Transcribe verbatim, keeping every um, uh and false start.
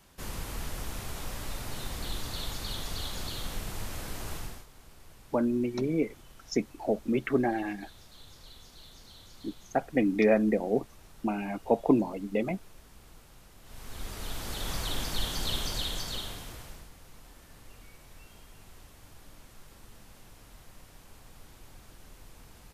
วันนี้สิบหกมิถุนาอีกสักหนึ่งเดือนเดี๋ยวมาพบคุณหมออีกได้ไหม